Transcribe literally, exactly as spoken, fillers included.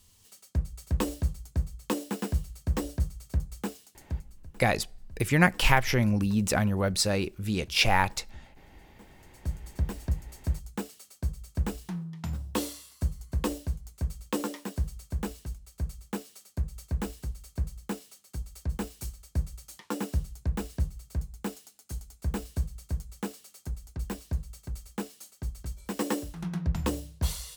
Guys, if you're not capturing leads on your website via chat,